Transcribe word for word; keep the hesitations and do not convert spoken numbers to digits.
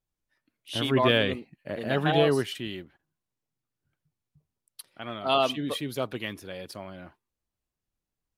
Every day. Every day with Sheeb. I don't know. Um, she, but, she was up again today. That's all I know.